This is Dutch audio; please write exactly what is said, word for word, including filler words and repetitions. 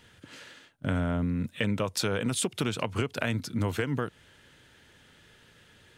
Um, en, dat, uh, en dat stopte dus abrupt eind november.